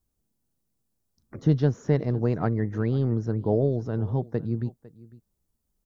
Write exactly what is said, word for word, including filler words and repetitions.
to just sit and wait on your dreams and goals and hope that you be